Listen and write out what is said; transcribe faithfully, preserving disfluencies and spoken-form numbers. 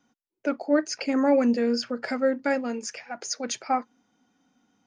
The quartz camera windows were covered by lens caps which pocket